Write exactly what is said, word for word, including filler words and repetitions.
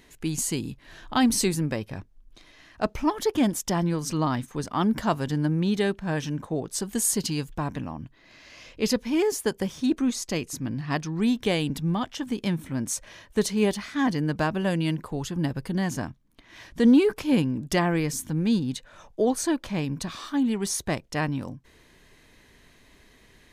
B C. I'm Susan Baker. A plot against Daniel's life was uncovered in the Medo-Persian courts of the city of Babylon. It appears that the Hebrew statesman had regained much of the influence that he had had in the Babylonian court of Nebuchadnezzar. The new king, Darius the Mede, also came to highly respect Daniel.